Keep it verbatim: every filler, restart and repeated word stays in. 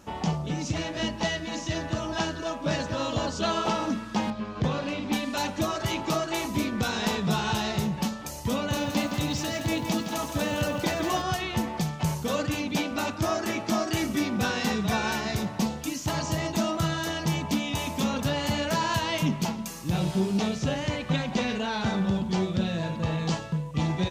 Insieme a te mi sento un altro, questo lo so. Corri bimba, corri, corri bimba e vai. Con la mente segui tutto quello che vuoi. Corri bimba, corri, corri bimba e vai. Chissà se domani ti ricorderai. L'autunno sei che anche il ramo più verde.